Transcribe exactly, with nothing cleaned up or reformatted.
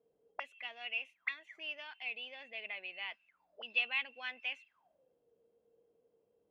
pescadores han sido heridos de gravedad y llevar guantes